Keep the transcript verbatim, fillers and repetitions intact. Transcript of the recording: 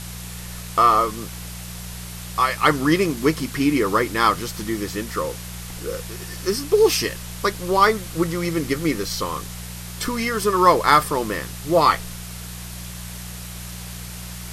Um, I, I'm reading Wikipedia right now just to do this intro. Uh, this is bullshit. Like, why would you even give me this song? Two years in a row, Afro Man. Why?